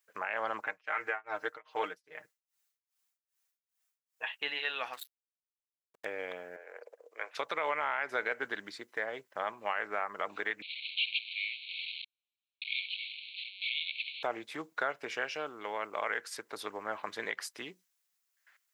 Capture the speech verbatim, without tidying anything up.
معايا وانا ما كانش عندي عنها فكره خالص يعني. احكي لي ايه اللي حصل. آه، من فتره وانا عايز اجدد البي سي بتاعي تمام، وعايز اعمل ابجريد على اليوتيوب كارت شاشه اللي هو الار اكس ستة سبعمية وخمسين اكس تي.